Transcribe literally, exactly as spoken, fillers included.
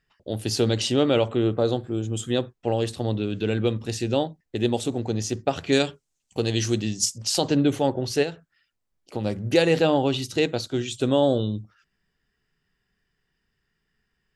On fait ça au maximum, alors que, par exemple, je me souviens, pour l'enregistrement de, de l'album précédent, il y a des morceaux qu'on connaissait par cœur, qu'on avait joué des centaines de fois en concert, qu'on a galéré à enregistrer parce que, justement, on